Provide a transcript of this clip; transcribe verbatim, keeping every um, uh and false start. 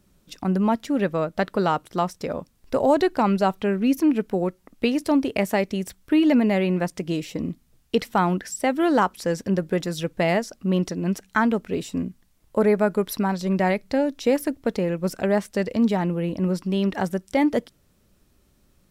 on the Machu River that collapsed last year. The order comes after a recent report based on the S I T's preliminary investigation. It found several lapses in the bridge's repairs, maintenance and operation. Oreva Group's managing director, Jaysukh Patel, was arrested in January and was named as the tenth